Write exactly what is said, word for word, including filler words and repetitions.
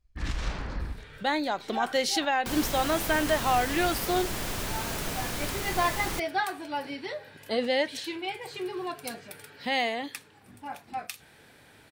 Ben yaktım, ateşi verdim sana, sen de harlıyorsun. Hepsini zaten Sevda hazırladıydı. Evet. Pişirmeye de şimdi Murat gelecek. He. Tak tak.